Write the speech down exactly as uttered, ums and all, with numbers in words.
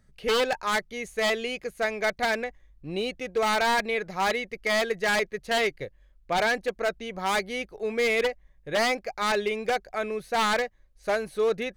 खेल आकि शैलीक सङ्गठन नीति द्वारा निर्धारित कयल जाइत छैक, परञ्च प्रतिभागीक उमेर, रैङ्क आ लिङ्गक अनुसार संशोधित